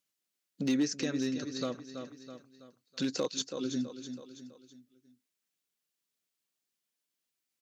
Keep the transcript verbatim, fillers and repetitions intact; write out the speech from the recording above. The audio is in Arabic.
دي بيس كام دي انت بتلعب؟ تلتاشر